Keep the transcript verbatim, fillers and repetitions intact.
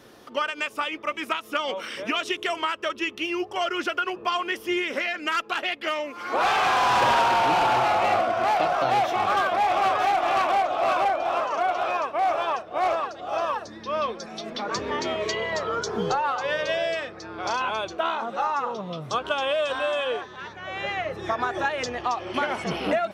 Agora nessa improvisação. Okay. E hoje que eu mato é o Diguinho, o Coruja dando um pau nesse Renato Arregão. Mata ele! Mata ele! Pra matar ele, né? Ó, mano, eu